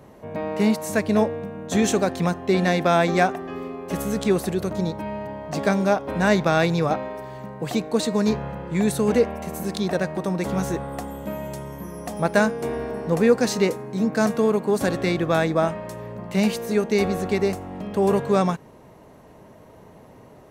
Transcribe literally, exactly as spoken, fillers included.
転出先の住所が決まっていない場合や、手続きをするときに時間がない場合には、お引っ越し後に郵送で手続きいただくこともできます。また、延岡市で印鑑登録をされている場合は、転出予定日付で登録はま